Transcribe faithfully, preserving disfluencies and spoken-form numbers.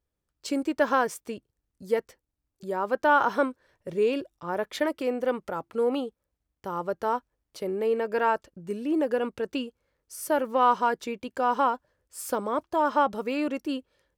चिन्तितः अस्ति यत् यावता अहं रेल्-आरक्षणकेन्द्रं प्राप्नोमि, तावता चेन्नैनगरात् दिल्लीनगरं प्रति सर्वाः चीटिकाः समाप्ताः भवेयुरिति